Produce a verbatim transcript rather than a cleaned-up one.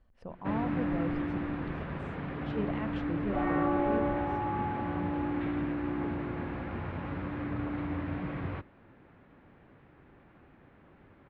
So all her roses and ornaments, she had actually hid one of her favorites.